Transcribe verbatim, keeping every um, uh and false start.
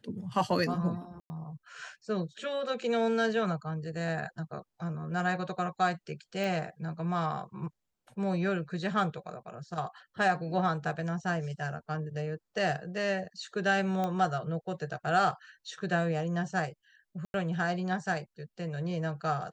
と思う。母親の方が。ああ、そう、ちょうど昨日同じような感じで、なんか、あの、習い事から帰ってきて、なんかまあ、もう夜くじはんとかだからさ、早くご飯食べなさいみたいな感じで言って、で、宿題もまだ残ってたから、宿題をやりなさい。お風呂に入りなさいって言ってんのに、なんか、